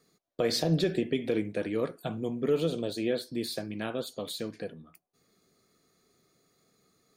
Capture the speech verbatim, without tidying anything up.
Paisatge típic de l'interior amb nombroses masies disseminades pel seu terme.